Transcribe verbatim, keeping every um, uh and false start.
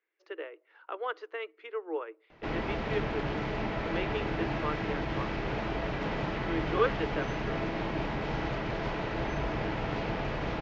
today. I want to thank Peter Roy and Demetria Christian for making this podcast possible. If you enjoyed this episode,